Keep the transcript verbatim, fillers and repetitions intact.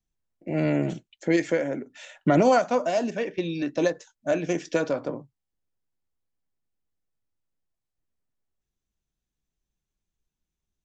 امم فريق فريق حلو. مع ان هو يعتبر اقل فريق في الثلاثه، اقل فريق في الثلاثه يعتبر.